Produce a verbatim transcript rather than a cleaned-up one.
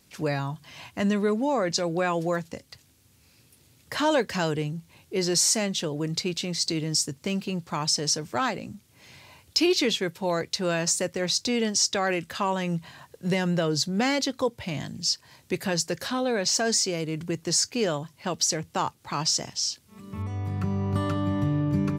well, and the rewards are well worth it. Color coding is essential when teaching students the thinking process of writing. Teachers report to us that their students started calling them those magical pens because the color associated with the skill helps their thought process.